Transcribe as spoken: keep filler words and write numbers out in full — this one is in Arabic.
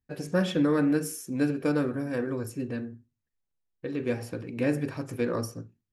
ما تسمعش ان هو الناس الناس بتوعنا بيروحوا يعملوا غسيل دم؟ ايه اللي بيحصل؟ الجهاز بيتحط فين اصلا؟